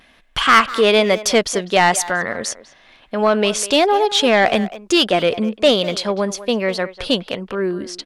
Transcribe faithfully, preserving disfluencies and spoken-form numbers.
pack it in the tips of gas burners, and one may stand on a chair and dig at it in vain until one's fingers are pink and bruised.